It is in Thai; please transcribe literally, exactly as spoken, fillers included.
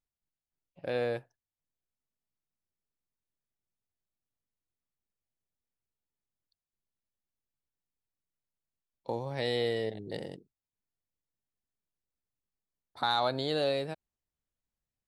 เออโอ้ยพาวันนี้เลยถ้า